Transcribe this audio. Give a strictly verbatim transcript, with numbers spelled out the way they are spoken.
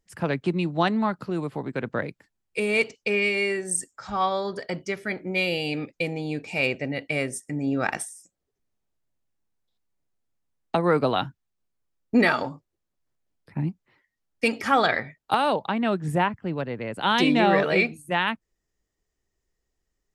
It's colored. Give me one more clue before we go to break. It is called a different name in the U K than it is in the U S. Arugula. No. Okay. Think color. Oh, I know exactly what it is. I Do know you really? exactly.